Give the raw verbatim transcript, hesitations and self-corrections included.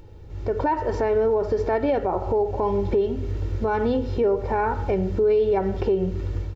The class assignment was to study about Ho Kwon Ping, Bani Haykal and Baey Yam Keng.